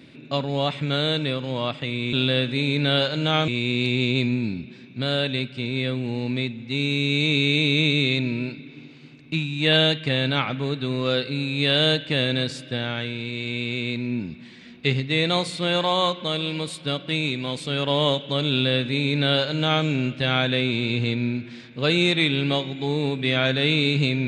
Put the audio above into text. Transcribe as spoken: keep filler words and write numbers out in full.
الرحمن الرحيم الذين أنعم مالك يوم الدين إياك نعبد وإياك نستعين اهدنا الصراط المستقيم صراط الذين أنعمت عليهم غير المغضوب عليهم